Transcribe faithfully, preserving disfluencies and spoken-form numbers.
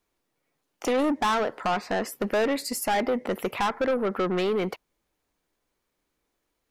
Through the ballot process, the voters decided that the capital would remain in